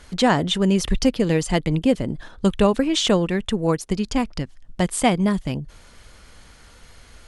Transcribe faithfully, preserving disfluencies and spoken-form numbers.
The judge, when these particulars had been given, looked over his shoulder towards the detective, but said nothing.